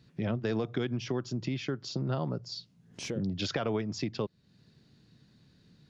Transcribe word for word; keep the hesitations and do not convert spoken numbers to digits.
you know, they look good in shorts and T-shirts and helmets. Sure. And you just got to wait and see till